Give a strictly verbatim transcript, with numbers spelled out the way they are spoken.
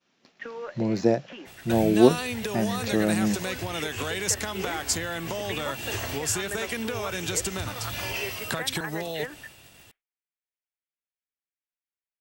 What was that? No wood. And they're going to have to make one of their greatest comebacks here in Boulder. We'll see if they can do it in just a minute. Karch can roll.